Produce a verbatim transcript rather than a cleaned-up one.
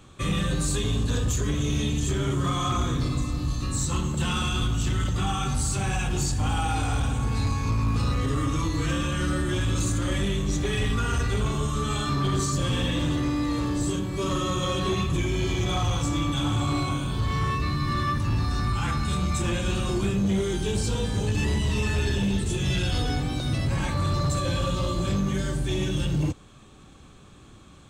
Can't seem to treat you right. Sometimes you're not satisfied. You're the winner in a strange game I don't understand. Sympathy to yours denied. I can tell when you're disappointed. I can tell when you're feeling